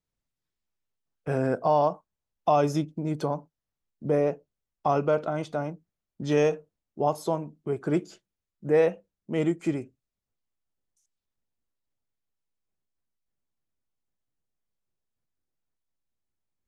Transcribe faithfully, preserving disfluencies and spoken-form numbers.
Ee, A. Isaac Newton, B. Albert Einstein, C. Watson ve Crick, D. Marie Curie.